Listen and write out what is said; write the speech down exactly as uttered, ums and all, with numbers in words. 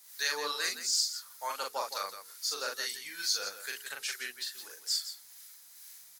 There were links on the bottom so that the user could contribute to it.